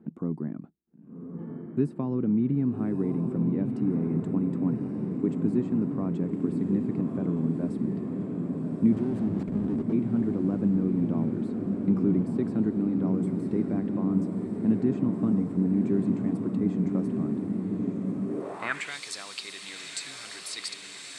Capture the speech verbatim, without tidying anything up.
program. This followed a medium-high rating from the F T A in twenty twenty, which positioned the project for significant federal investment. New Jules invested eight hundred eleven million dollars, including six hundred million dollars from state-backed bonds and additional funding from the New Jersey Transportation Trust Fund. Amtrak has allocated nearly two hundred sixty